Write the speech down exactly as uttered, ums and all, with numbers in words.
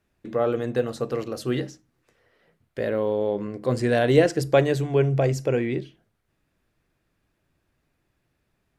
y probablemente nosotros las suyas. Pero, ¿considerarías que España es un buen país para vivir?